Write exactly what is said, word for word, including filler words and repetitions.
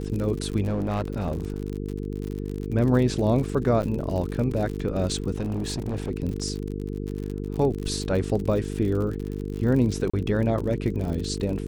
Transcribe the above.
notes we know not of. Memories long forgotten all come back to us with a new significance. Hopes stifled by fear, yearnings that we dare not recognize stand